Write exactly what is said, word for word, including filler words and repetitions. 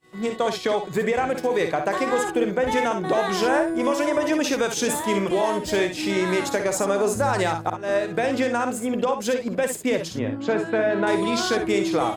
Wybieramy człowieka, takiego, z którym będzie nam dobrze i może nie będziemy się we wszystkim łączyć i mieć tego samego zdania, ale będzie nam z nim dobrze i bezpiecznie przez te najbliższe pięć lat.